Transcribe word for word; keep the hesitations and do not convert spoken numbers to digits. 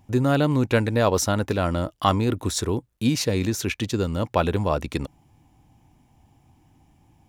പതിനാലാം നൂറ്റാണ്ടിന്റെ അവസാനത്തിലാണ് അമീർ ഖുസ്രു ഈ ശൈലി സൃഷ്ടിച്ചതെന്ന് പലരും വാദിക്കുന്നു.